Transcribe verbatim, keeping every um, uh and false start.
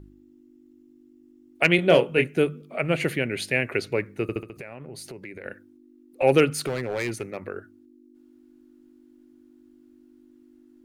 I mean, no, like the I'm not sure if you understand, Chris. But like the, the, the down will still be there. All that's going away is the number.